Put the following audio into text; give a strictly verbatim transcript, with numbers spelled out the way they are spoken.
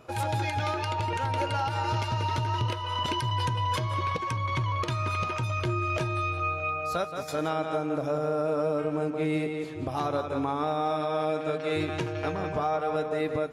सत सनातन धर्म की, भारत माता की। नमः पार्वती पति।